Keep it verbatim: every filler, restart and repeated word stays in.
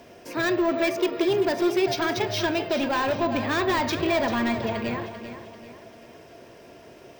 Khan roadways की तीन बसों से छियासठ श्रमिक परिवारों को बिहार राज्य के लिए रवाना किया गया।